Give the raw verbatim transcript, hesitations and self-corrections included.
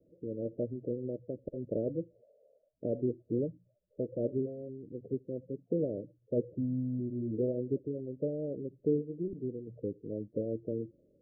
E nós a gente tem uma concentrada a descer focado no crescimento muscular. Só que eu ainda tenho muita, muito peso de gordura no corpo, né? Então,